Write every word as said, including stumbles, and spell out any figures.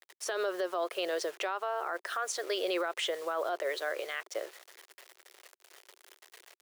Some of the volcanoes of Java are constantly in eruption while others are inactive.